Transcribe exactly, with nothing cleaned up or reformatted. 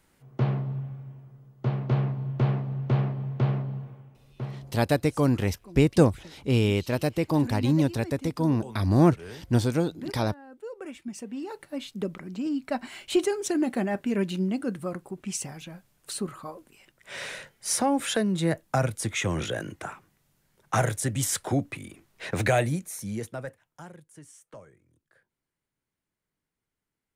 Trátate con respeto, eh, trátate con cariño, trátate con amor. Nosotros, cada... Wyobraźmy sobie, jakaś dobrodziejka siedząca na kanapie rodzinnego dworku pisarza w Surchowie. Są wszędzie arcyksiążęta, arcybiskupi. W Galicji jest nawet arcystolnik.